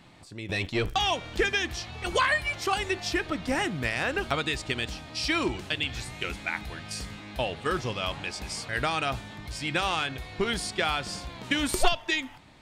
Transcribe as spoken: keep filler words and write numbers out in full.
To me, thank you. Oh, Kimmich! Why are you trying to chip again, man? How about this, Kimmich? Shoot! And he just goes backwards. Oh, Virgil, though, misses. Maradona, Zidane, Puskas, do something!